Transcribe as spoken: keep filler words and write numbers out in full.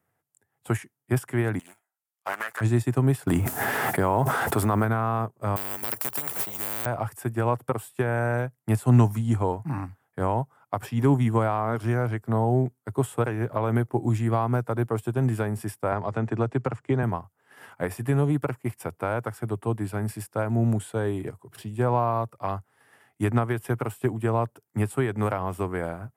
což je skvělý. Ale ne každý si to myslí, jo. To znamená, uh, marketing přijde a chce dělat prostě něco novýho, hmm. jo. A přijdou vývojáři a řeknou, jako sorry, ale my používáme tady prostě ten design systém a ten tyhle ty prvky nemá. A jestli ty nový prvky chcete, tak se do toho design systému musí jako přidělat a jedna věc je prostě udělat něco jednorázově